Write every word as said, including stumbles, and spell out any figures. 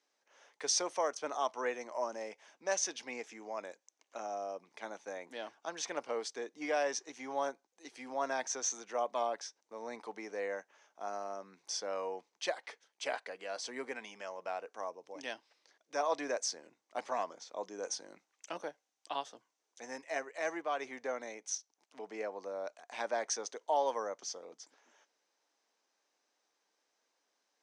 Because so far it's been operating on a message me if you want it um, kind of thing. Yeah. I'm just going to post it. You guys, if you want if you want access to the Dropbox, the link will be there. Um, so check. Check, I guess. Or you'll get an email about it probably. Yeah. That, I'll do that soon. I promise. I'll do that soon. Okay. Awesome. And then every, everybody who donates will be able to have access to all of our episodes.